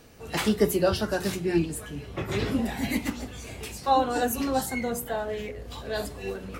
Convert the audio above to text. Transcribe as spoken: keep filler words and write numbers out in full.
A ti kad si došla, kakav ti bio engleski? Pa ono, razumela sam dosta, ali razgovorni.